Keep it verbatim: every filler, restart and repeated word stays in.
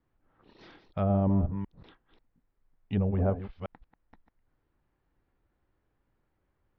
Um, you know, we have